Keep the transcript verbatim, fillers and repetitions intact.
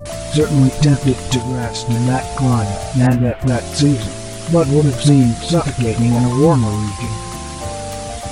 Certainly tempted to rest in that climate and at that season, but would have seemed suffocating in a warmer region.